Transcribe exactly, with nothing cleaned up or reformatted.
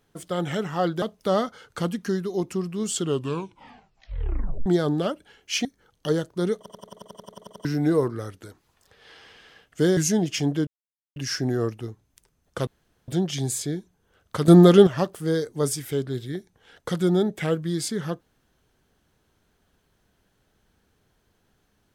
herhalde hatta Kadıköy'de oturduğu sırada olmayanlar şimdi ayakları sürünüyorlardı. Ve hüzün içinde düşünüyordu. Kadın cinsi, kadınların hak ve vazifeleri, kadının terbiyesi hak